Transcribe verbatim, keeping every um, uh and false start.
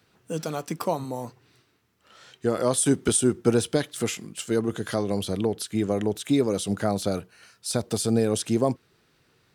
Utan att det kommer... Jag, jag har super, super respekt för, för jag brukar kalla dem så här låtskrivare, låtskrivare som kan så här sätta sig ner och skriva en